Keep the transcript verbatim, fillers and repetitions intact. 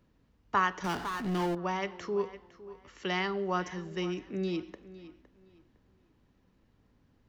but know where to find what they need.